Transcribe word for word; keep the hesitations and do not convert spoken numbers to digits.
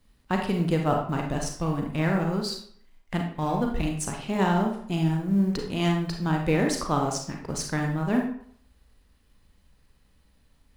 I can give up my best bow and arrows and all the paints I have and, and my bear's claws necklace, grandmother.